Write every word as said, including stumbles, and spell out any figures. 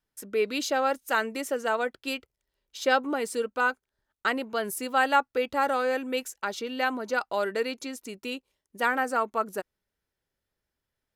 Kellogg's baby shower चांदी सजावट किट, शब म्हैसूर पाक आनी बन्सीवाला पेठा रॉयल मिक्स आशिल्ल्या म्हज्या ऑर्डरीची स्थिती जाणा जावपाक जाय